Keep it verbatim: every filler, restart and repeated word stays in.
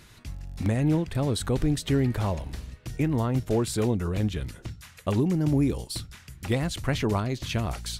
manual telescoping steering column, inline four-cylinder engine, aluminum wheels, gas pressurized shocks,